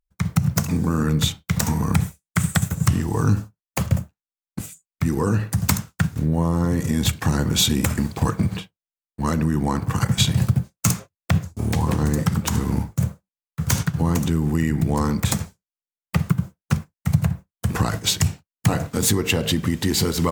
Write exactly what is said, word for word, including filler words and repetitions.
words or fewer. Fewer. Why is privacy important? Why do we want privacy? Why do why do we want privacy? All right, let's see what ChatGPT says about